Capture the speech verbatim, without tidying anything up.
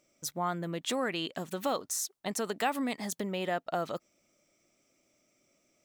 won the majority of the votes, and so the government has been made up of a